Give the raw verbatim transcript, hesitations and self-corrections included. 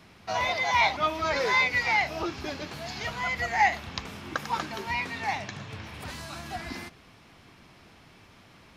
No way! You landed it! You landed it! You fucking landed it!